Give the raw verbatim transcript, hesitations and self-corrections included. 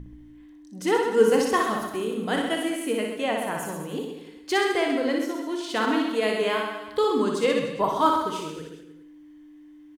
जब गुज़श्ता हफ्ते मरकज़ी सेहत के असासों में चंद एम्बुलेंसों को शामिल किया गया तो मुझे बहुत खुशी हुई।